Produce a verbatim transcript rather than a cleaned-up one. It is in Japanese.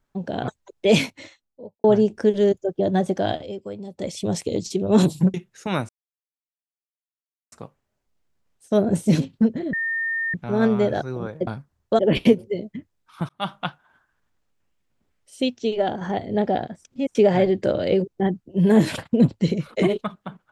なんか、で、怒はい。り狂うときはなぜか英語になったりしますけど、自分は。え、そうなんですか？そうなんですよ。なんでああー、すごい。だと思って、はい。忘れて、スイッチが、はい、なんか、スイッチがはい。入ると英語にな、なるので、